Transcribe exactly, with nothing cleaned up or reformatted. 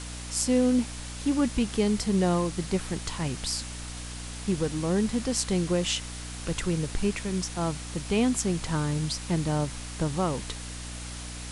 Soon, he would begin to know the different types. He would learn to distinguish between the patrons of the dancing times and of the vote.